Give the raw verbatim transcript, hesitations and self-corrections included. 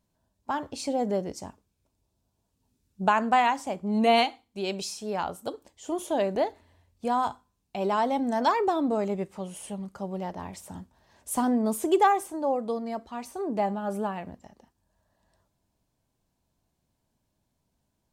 Ben işi reddedeceğim. Ben bayağı şey ne diye bir şey yazdım. Şunu söyledi. Ya el alem ne der ben böyle bir pozisyonu kabul edersem? Sen nasıl gidersin de orada onu yaparsın demezler mi dedi.